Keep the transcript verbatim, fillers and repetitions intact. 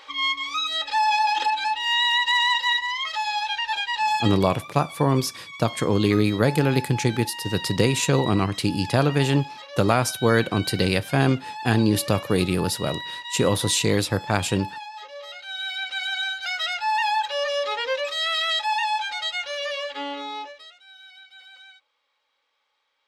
On a lot of platforms, Doctor O'Leary regularly contributes to the Today Show on R T E Television, The Last Word on Today F M and Newstalk Radio as well. She also shares her passion